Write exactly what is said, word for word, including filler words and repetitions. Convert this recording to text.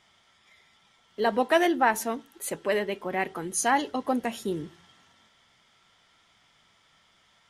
La boca del vaso se puede decorar con sal o con tajín.